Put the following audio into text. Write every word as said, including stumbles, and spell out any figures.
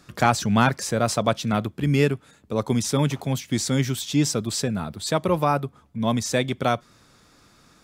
Cássio Marques será sabatinado primeiro pela Comissão de Constituição e Justiça do Senado. Se aprovado, o nome segue para